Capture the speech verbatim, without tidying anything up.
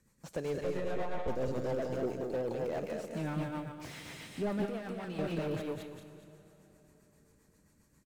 Vasta niitä pitäisi olla kolminkertaisesti. Joo, joo. Joo, mä tiedän monia, jotka just